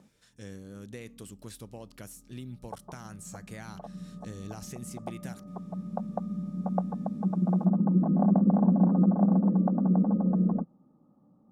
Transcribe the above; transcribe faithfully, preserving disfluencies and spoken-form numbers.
eh, detto su questo podcast l'importanza che ha eh, la sensibilità.